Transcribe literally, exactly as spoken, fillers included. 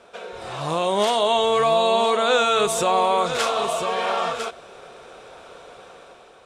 हमारा